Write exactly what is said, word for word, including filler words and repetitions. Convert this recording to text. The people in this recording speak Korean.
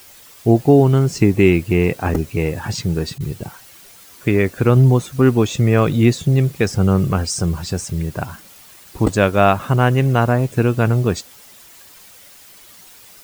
오고 오는 세대에게 알게 하신 것입니다. 그의 그런 모습을 보시며 예수님께서는 말씀하셨습니다. 부자가 하나님 나라에 들어가는 것이